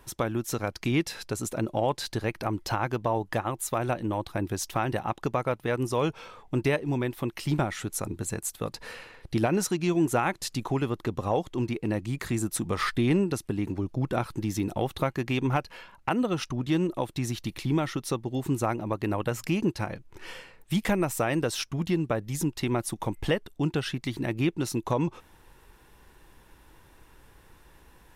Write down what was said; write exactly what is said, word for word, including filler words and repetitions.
Was bei Lützerath geht, das ist ein Ort direkt am Tagebau Garzweiler in Nordrhein-Westfalen, der abgebaggert werden soll und der im Moment von Klimaschützern besetzt wird. Die Landesregierung sagt, die Kohle wird gebraucht, um die Energiekrise zu überstehen. Das belegen wohl Gutachten, die sie in Auftrag gegeben hat. Andere Studien, auf die sich die Klimaschützer berufen, sagen aber genau das Gegenteil. Wie kann das sein, dass Studien bei diesem Thema zu komplett unterschiedlichen Ergebnissen kommen?